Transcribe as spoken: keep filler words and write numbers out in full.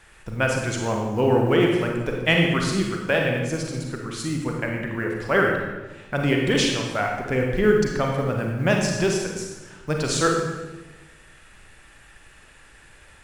The messages were on a lower wavelength than any receiver then in existence could receive with any degree of clarity, and the additional fact that they appeared to come from an immense distance lent a certain